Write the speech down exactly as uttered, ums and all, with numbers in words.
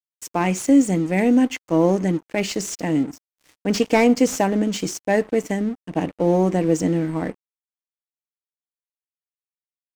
spices, and very much gold and precious stones. When she came to Solomon, she spoke with him about all that was in her heart.